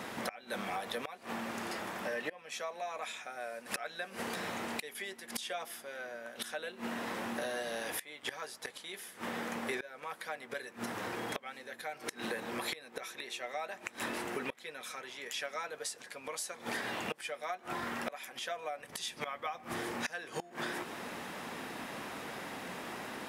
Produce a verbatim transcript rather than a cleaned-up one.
نتعلم مع جمال. اليوم إن شاء الله راح نتعلم كيفية اكتشاف الخلل في جهاز التكييف إذا ما كان يبرد. طبعا إذا كانت الماكينة الداخلية شغالة والماكينة الخارجية شغالة بس الكمبرسر مو بشغال، راح إن شاء الله نكتشف مع بعض هل هو